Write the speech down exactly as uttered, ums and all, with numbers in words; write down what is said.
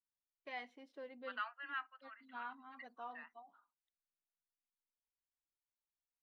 कैसी स्टोरी? बताऊं फिर मैं आपको थोड़ी बिल्कुल, हाँ स्टोरी, हाँ, मैंने बताओ सोचा है। बताओ।